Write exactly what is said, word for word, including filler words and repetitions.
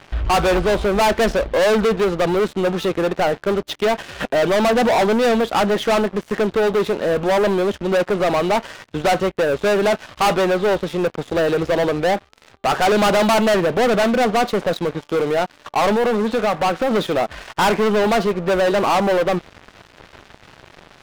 Haberiniz olsun. Ve arkadaşlar öldürdüğünüz adamın üstünde bu şekilde bir tane kılıç çıkıyor. Ee, normalde bu alınıyormuş ancak şu anlık bir sıkıntı olduğu için e, bu alınmıyormuş. Bunu yakın zamanda düzelteceklerini söylediler. Haberiniz olsun. Şimdi pusula elimizi alalım ve bakalım adamlar nerede. Bu arada ben biraz daha chest açmak istiyorum ya. Armor'um hiç yok abi, baksanıza şuna. Herkese normal şekilde verilen armor'dan